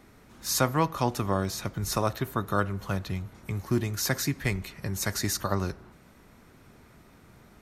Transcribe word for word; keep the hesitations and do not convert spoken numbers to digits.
Several cultivars have been selected for garden planting, including Sexy Pink and Sexy Scarlet.